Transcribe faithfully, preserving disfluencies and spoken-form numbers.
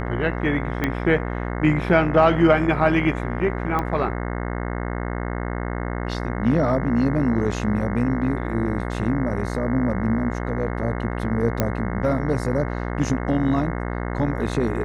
yapacak, gerekirse işte bilgisayarını daha güvenli hale getirecek falan falan. İşte niye abi, niye ben uğraşayım ya? Benim bir e, şeyim var, hesabım var, bilmem şu kadar takipçim veya takip. Ben mesela düşün, online kom şey